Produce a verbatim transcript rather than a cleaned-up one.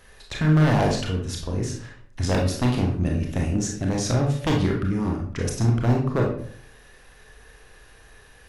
Turned my eyes toward this place, as I was thinking of many things, and I saw a figure beyond, dressed in a plain cloak.